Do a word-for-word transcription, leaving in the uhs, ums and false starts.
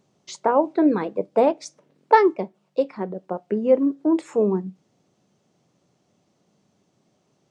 Stouten mei de tekst: Tanke, ik ha de papieren ûntfongen.